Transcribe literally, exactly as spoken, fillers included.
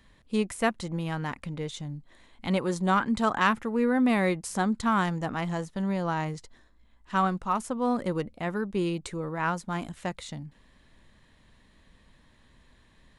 He accepted me on that condition, and it was not until after we were married some time that my husband realized how impossible it would ever be to arouse my affection.